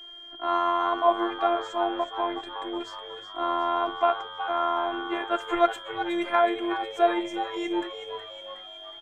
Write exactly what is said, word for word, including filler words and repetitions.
um, overdone, so I'm not going to do it. Um, but um, yeah, that's pretty much really how you do it. It's that easy.